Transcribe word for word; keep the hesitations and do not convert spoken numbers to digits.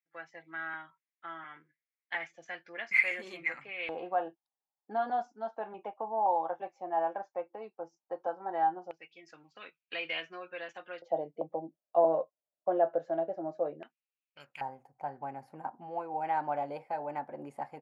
puede hacer nada um, a estas alturas, pero Sí, siento no. que igual no nos, nos permite como reflexionar al respecto y pues de todas maneras nos hace quién somos hoy. La idea es no volver a desaprovechar el tiempo o con la persona que somos hoy, ¿no? Total, total. Bueno, es una muy buena moraleja y buen aprendizaje